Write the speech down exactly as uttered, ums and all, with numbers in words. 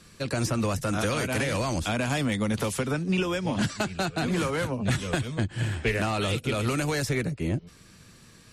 alcanzando bastante ahora, hoy, creo, vamos. Ahora, Jaime, con esta oferta ni lo vemos. Ni lo vemos. Ni lo vemos. Ni lo vemos. Pero no, los, que... los lunes voy a seguir aquí, ¿eh?